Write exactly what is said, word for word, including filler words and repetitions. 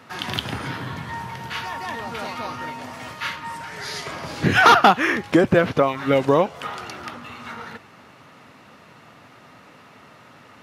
Get that thumbs up, bro.